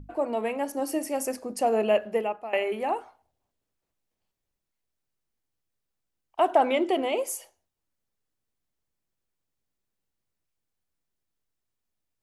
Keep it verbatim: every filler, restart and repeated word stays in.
Cuando vengas, no sé si has escuchado de la, de la paella. Ah, ¿también tenéis?